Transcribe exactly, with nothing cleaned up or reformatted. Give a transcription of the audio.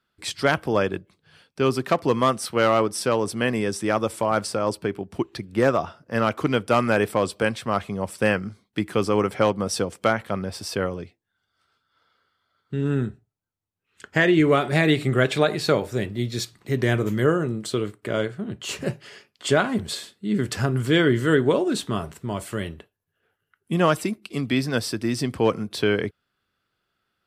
extrapolated. There was a couple of months where I would sell as many as the other five salespeople put together, and I couldn't have done that if I was benchmarking off them because I would have held myself back unnecessarily. Hmm. How do you uh, how do you congratulate yourself then? Do you just head down to the mirror and sort of go, oh, J- James, you've done very, very well this month, my friend? You know, I think in business it is important to